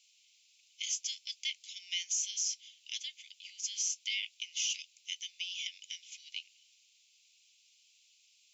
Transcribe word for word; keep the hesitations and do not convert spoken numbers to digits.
As the attack commences, other road users stare in shock at the mayhem unfolding.